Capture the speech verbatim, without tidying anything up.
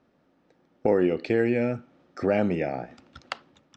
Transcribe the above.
Oriocarya grammii.